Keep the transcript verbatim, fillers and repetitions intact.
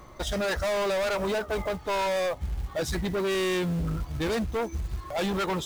No ha dejado la vara muy alta en cuanto a ese tipo de, de eventos. Hay un reconocimiento